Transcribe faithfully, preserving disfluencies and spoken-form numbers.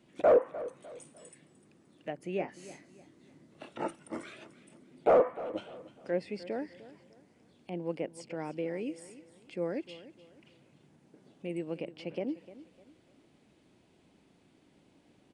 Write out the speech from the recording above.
That's a yes. Grocery store. And we'll get strawberries. George. Maybe we'll get chicken.